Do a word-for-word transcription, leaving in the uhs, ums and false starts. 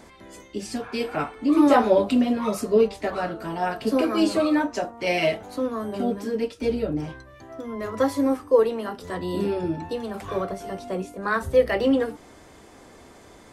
一緒っていうか、りみちゃんも大きめのをすごい着たがるから、結局一緒になっちゃって、そうなんだよね、共通で着てるよね。なので私の服をりみが着たり、りみの服を私が着たりしてます。っていうかりみの